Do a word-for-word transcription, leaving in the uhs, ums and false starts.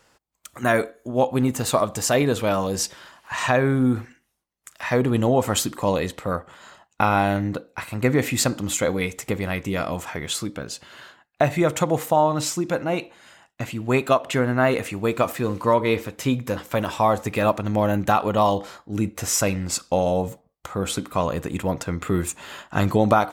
Now, what we need to sort of decide as well is how how do we know if our sleep quality is poor? And I can give you a few symptoms straight away to give you an idea of how your sleep is. If you have trouble falling asleep at night, if you wake up during the night, if you wake up feeling groggy, fatigued, and find it hard to get up in the morning, that would all lead to signs of poor sleep quality that you'd want to improve. And going back